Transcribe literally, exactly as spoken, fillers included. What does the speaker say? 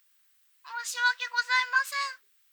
申し訳ございません。